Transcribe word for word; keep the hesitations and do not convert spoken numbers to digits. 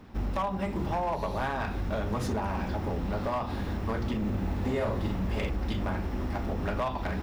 ต้องให้คุณพ่อแบบว่าเอองดสุราครับผมแล้วก็งดกินเปรี้ยวกินเผ็ดกินมันครับผมแล้วก็ออกกำลัง